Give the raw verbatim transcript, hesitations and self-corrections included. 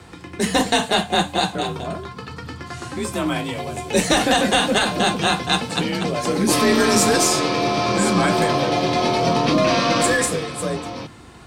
Whose dumb idea was this? So whose favorite is this? This is my favorite. Seriously, it's like...